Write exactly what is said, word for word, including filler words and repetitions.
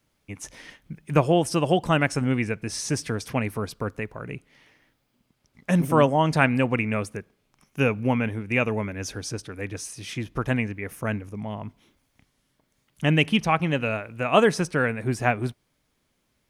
It's the whole, so the whole climax of the movie is at this sister's twenty-first birthday party. And mm-hmm. for a long time, nobody knows that the woman who, the other woman is her sister. They just, she's pretending to be a friend of the mom. And they keep talking to the, the other sister and who's, have, who's